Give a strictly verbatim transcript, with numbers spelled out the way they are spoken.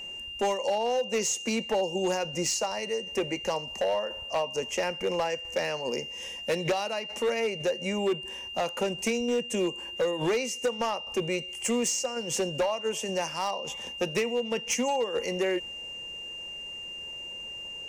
for all these people who have decided to become part of the Champion Life family. And God, I pray that you would uh, continue to uh, raise them up to be true sons and daughters in the house, that they will mature in their